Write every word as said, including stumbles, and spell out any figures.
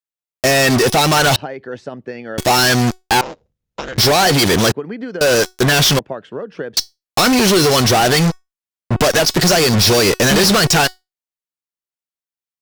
And if I'm on a hike or something, or if I'm out on a drive even, like when we do the, the national parks road trips, I'm usually the one driving, but that's because I enjoy it. And it is my time